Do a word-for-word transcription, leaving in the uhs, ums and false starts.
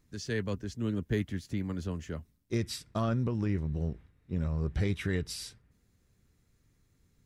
to say about this New England Patriots team on his own show. It's unbelievable. You know, the Patriots,